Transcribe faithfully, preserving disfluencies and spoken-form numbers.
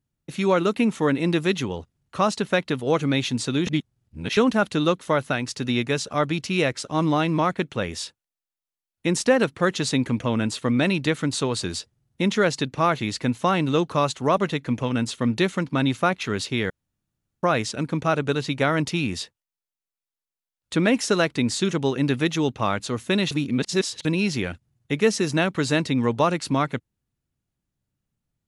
If you are looking for an individual, cost-effective automation solution, you don't have to look far thanks to the I G A S R B T X online marketplace. Instead of purchasing components from many different sources, interested parties can find low-cost robotic components from different manufacturers here. Price and compatibility guarantees. To make selecting suitable individual parts or finish the easier, I G A S is now presenting robotics market.